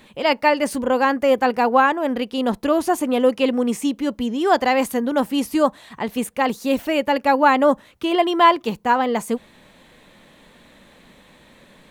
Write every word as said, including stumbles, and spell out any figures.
El alcalde subrogante de Talcahuano, Enrique Inostroza, señaló que el municipio pidió a través de un oficio al fiscal jefe de Talcahuano que el animal que estaba en la segunda